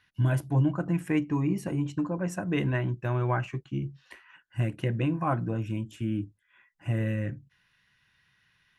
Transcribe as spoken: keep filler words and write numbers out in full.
Mas por nunca ter feito isso, a gente nunca vai saber, né? Então eu acho que é, que é bem válido a gente é,